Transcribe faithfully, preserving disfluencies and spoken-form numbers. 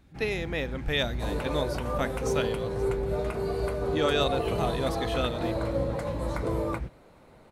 Det är mer en P R-grej. Det är någon som faktiskt säger att jag gör detta här, jag ska köra dit.